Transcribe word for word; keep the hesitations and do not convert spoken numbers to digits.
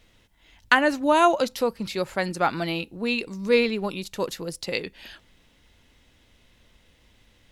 And as well as talking to your friends about money, we really want you to talk to us too.